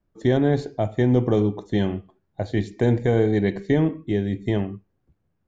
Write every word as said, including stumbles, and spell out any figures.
Producciones haciendo producción, asistencia de dirección y edición.